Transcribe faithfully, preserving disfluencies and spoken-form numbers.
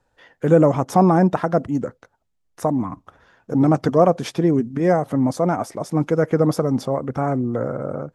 الا لو هتصنع انت حاجه بايدك تصنع. انما التجاره تشتري وتبيع في المصانع، اصل اصلا كده كده مثلا سواء بتاع